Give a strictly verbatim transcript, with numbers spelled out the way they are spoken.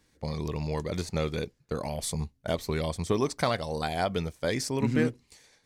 on it a little more, but I just know that they're awesome, absolutely awesome. So it looks kind of like a lab in the face a little mm-hmm. bit.